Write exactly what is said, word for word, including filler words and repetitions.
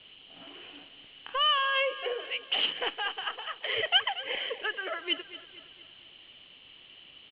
Hi! That doesn't hurt me to